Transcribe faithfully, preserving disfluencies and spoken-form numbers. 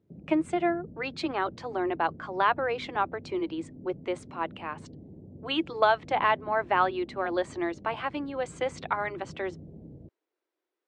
Consider reaching out to learn about collaboration opportunities with this podcast. We'd love to add more value to our listeners by having you assist our investors